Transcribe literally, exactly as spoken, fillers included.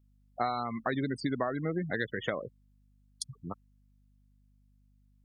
Um, are you going to see the Barbie movie? I guess Ray Shelley.